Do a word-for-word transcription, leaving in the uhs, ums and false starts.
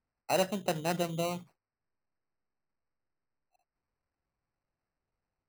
عارف انت الندم ده؟